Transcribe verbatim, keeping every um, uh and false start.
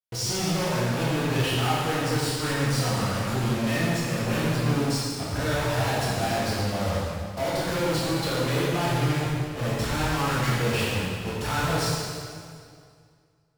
Seasonal and limited edition offerings this spring and summer, including men's and women's boots, apparel, hats, bags, and more. Altacoa's boots are made by you in a time-honored tradition with timeless